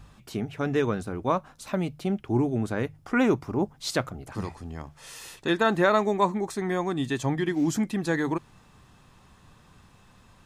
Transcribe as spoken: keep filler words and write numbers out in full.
팀 현대건설과 삼 위 팀 도로공사의 플레이오프로 시작합니다. 그렇군요. 자, 일단 대한항공과 흥국생명은 이제 정규리그 우승팀 자격으로